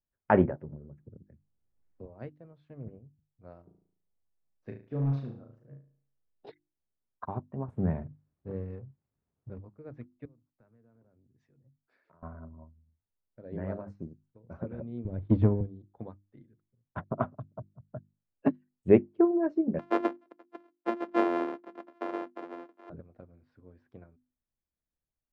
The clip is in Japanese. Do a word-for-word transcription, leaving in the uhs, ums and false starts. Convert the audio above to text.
ありだと思いますけどね。そう、相手の趣味が絶叫マシンなんですね。変わってますね。で、で僕が絶叫ダメダメなんですよね。あのだから今、悩ましい。そうそれに今非常に困っている。絶叫マシンだ。あでも多分すごい好きなん